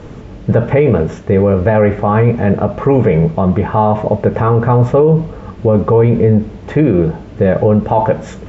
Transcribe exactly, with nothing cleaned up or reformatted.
The payments they were verifying and approving on behalf of the town council were going into their own pockets.